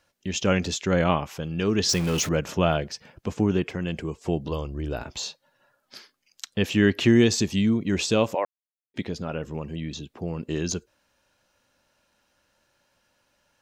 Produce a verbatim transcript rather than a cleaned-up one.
you're starting to stray off and noticing those red flags before they turn into a full-blown relapse. If you're curious if you yourself are, because not everyone who uses porn is,